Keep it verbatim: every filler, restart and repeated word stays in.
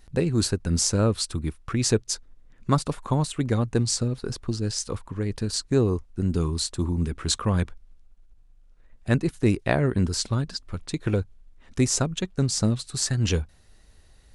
They who set themselves to give precepts must of course regard themselves as possessed of greater skill than those to whom they prescribe. And if they err in the slightest particular, they subject themselves to censure.